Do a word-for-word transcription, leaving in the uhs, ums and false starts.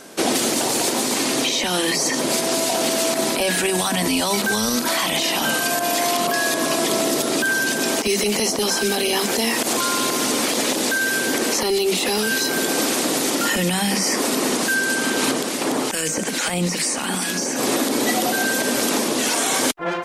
Shows. Everyone in the old world had a show. Do you think there's still somebody out there? Sending shows? Who knows? Those are the plains of silence.